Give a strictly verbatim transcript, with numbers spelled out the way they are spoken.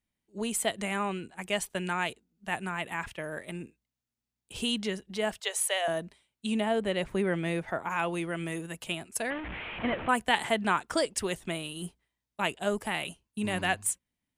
we sat down, I guess the night, that night after, and he just, Jeff just said, you know that if we remove her eye, we remove the cancer. And it's like that had not clicked with me. Like, okay, you know, mm. that's,